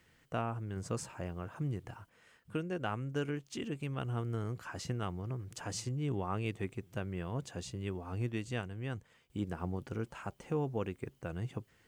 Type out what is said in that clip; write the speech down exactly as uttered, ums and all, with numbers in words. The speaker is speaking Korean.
하면서 사양을 합니다. 그런데 남들을 찌르기만 하는 가시나무는 자신이 왕이 되겠다며 자신이 왕이 되지 않으면 이 나무들을 다 태워버리겠다는 협